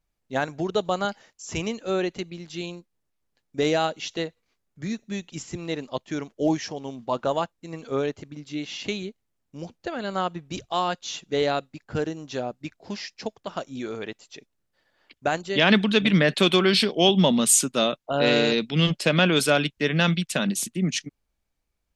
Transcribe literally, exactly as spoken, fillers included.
Yani burada bana senin öğretebileceğin veya işte büyük büyük isimlerin, atıyorum Osho'nun, Bhagavad-Gita'nın öğretebileceği şeyi muhtemelen abi bir ağaç veya bir karınca, bir kuş çok daha iyi öğretecek. Bence Yani burada bir metodoloji olmaması da eee, e, bunun temel özelliklerinden bir tanesi değil mi? Çünkü